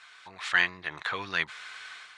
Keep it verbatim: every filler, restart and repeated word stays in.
friend and co-laborer.